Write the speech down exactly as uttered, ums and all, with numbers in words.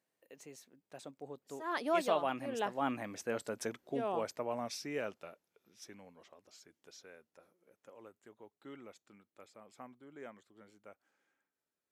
siis tässä on puhuttu Sä, joo, isovanhemmista, joo, vanhemmista, josta että se kumpuaisi tavallaan sieltä sinun osalta sitten se, että, että olet joko kyllästynyt tai saanut yliannostuksen sitä